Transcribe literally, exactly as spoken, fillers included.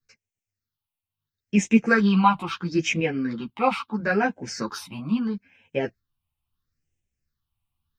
Испекла ей матушка ячменную лепешку, дала кусок свинины и от